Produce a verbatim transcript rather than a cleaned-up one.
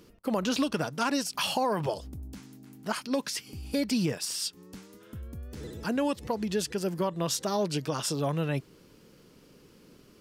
Come on, just look at that. That is horrible. That looks hideous. I know it's probably just because I've got nostalgia glasses on and I